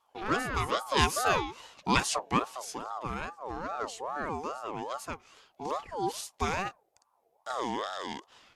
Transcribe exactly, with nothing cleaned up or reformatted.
La superficial, ¿eh? La suavidad, la gusta. Ay, ay.